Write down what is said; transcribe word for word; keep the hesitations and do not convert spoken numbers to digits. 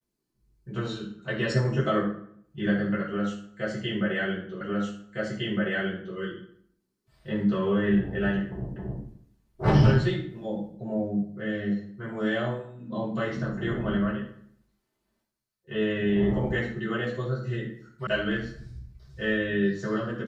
Entonces, aquí hace mucho calor y la temperatura es casi que invariable en todo, es casi que invariable en todo el, en todo el, el año. Entonces, sí, como, como eh, me mudé a un, a un país tan frío como Alemania, eh, como que descubrí varias cosas que bueno, tal vez eh, seguramente